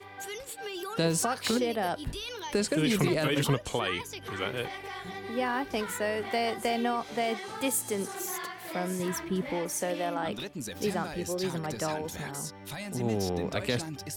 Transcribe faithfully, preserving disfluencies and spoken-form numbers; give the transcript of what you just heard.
There's Fuck shit up. There's going to be the They just want to play. Is that it? Yeah, I think so. They're they're not. They're distanced from these people, so they're like, these aren't people. These are my dolls now. Oh, I guess